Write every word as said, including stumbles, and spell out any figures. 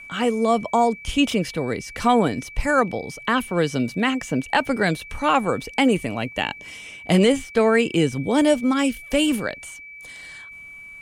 I love all teaching stories, koans, parables, aphorisms, maxims, epigrams, proverbs, anything like that. And this story is one of my favorites.